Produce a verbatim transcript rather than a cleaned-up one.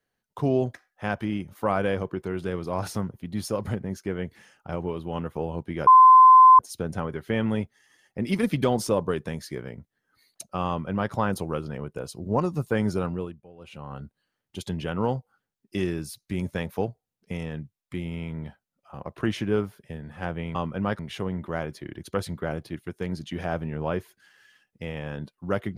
Cool. Happy Friday. Hope your Thursday was awesome. If you do celebrate Thanksgiving, I hope it was wonderful. I hope you got to spend time with your family. And even if you don't celebrate Thanksgiving, um, and my clients will resonate with this, one of the things that I'm really bullish on just in general is being thankful and being uh, appreciative and having, um, and my showing gratitude, expressing gratitude for things that you have in your life and recognizing